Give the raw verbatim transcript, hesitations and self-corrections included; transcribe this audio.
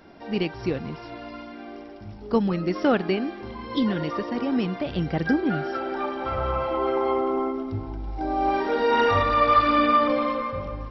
direcciones, como en desorden y no necesariamente en cardúmenes.